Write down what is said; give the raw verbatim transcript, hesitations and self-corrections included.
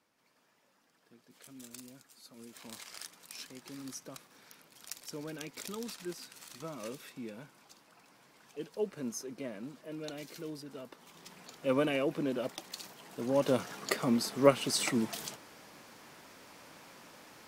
Take the camera here, sorry for shaking and stuff. So when I close this valve here, it opens again, and when I close it up, and when I open it up, the water comes, rushes through.